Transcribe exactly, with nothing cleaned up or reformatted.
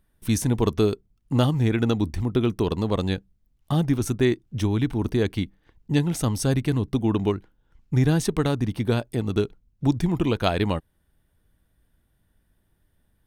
ഓഫീസിന് പുറത്ത് നാം നേരിടുന്ന ബുദ്ധിമുട്ടുകൾ തുറന്നുപറഞ്ഞ് ആ ദിവസത്തെ ജോലി പൂർത്തിയാക്കി ഞങ്ങൾ സംസാരിക്കാൻ ഒത്തുകൂടുമ്പോൾ നിരാശപ്പെടാതിരിക്കുക എന്നത് ബുദ്ധിമുട്ടുള്ള കാര്യമാണ്.